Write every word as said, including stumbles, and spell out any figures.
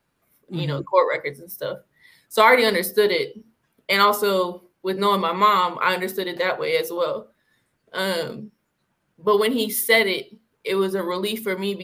you mm-hmm. know, court records and stuff. So I already understood it. And also with knowing my mom, I understood it that way as well. Um, but when he said it, it was a relief for me